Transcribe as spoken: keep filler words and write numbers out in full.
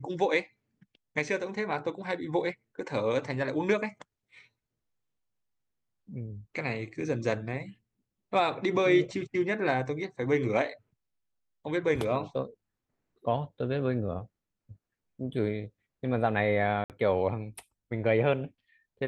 Cũng vội ấy. Ngày xưa tôi cũng thế mà, tôi cũng hay bị vội ấy, cứ thở thành ra là uống nước ấy. Ừm, cái này cứ dần dần đấy. Nhưng mà đi bơi Như- chill chill nhất là tôi nghĩ phải bơi ngửa ấy. Ông biết bơi ngửa không? tôi có tôi biết bơi ngửa. Nhưng chứ nhưng mà dạo này à, kiểu mình gầy hơn ấy.